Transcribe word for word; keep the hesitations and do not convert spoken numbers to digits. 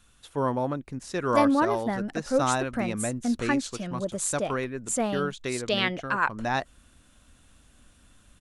For a moment, consider then ourselves at this side of the immense space which must have separated the pure state of nature from that